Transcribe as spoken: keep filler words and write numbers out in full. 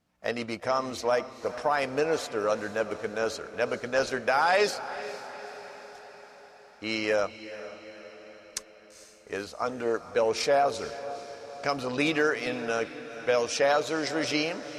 And he becomes like the prime minister under Nebuchadnezzar. Nebuchadnezzar dies. He uh, is under Belshazzar. Becomes a leader in uh, Belshazzar's regime.